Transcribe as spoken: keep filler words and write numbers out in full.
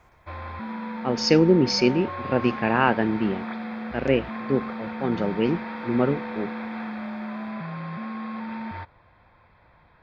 El seu domicili radicarà a Gandia, carrer Duc Alfons el Vell, número u.